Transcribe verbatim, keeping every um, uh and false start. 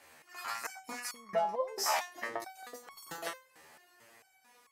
Bubbles.